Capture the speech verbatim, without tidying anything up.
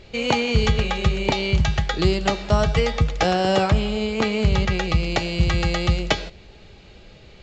لنقطة التعين